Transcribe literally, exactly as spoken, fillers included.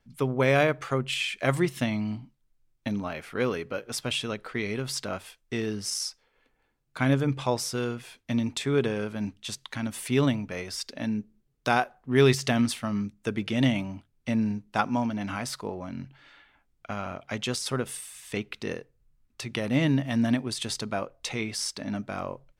the way I approach everything in life, really, but especially like creative stuff, is kind of impulsive and intuitive and just kind of feeling based. And that really stems from the beginning in that moment in high school when uh, I just sort of faked it to get in. And then it was just about taste and about